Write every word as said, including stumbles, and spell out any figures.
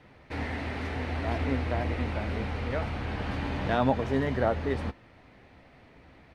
Kain, kain, kain. Yun. Namo ko sini gratis.